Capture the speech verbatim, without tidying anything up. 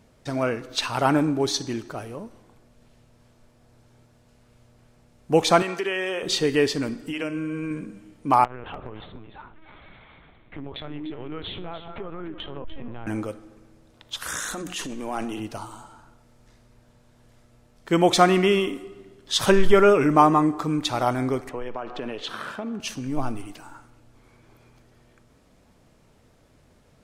생활 잘하는 모습일까요? 목사님들의 세계에서는 이런 말을 하고 있습니다. 그 목사님이 어느 신학교를 졸업했냐는 것 참 중요한 일이다. 그 목사님이 설교를 얼마만큼 잘하는 것 교회 발전에 참 중요한 일이다.